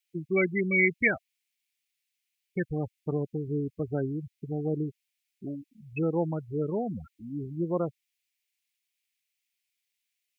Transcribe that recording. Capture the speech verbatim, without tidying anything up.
изгладимые пятна. Это остроты вы позаимствовали у Джерома Джерома из его рассказа.